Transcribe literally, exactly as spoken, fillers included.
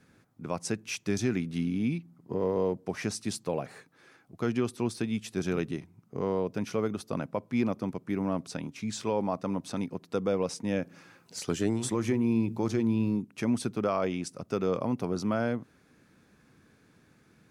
dvacet čtyři lidí po šesti stolech. U každého stolu sedí čtyři lidi. Ten člověk dostane papír, na tom papíru má napsané číslo, má tam napsané od tebe vlastně složení, složení koření, čemu se to dá jíst a tedy. A on to vezme.